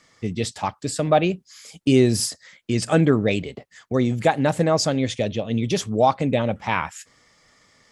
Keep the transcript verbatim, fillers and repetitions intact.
to just talk to somebody is, is underrated, where you've got nothing else on your schedule and you're just walking down a path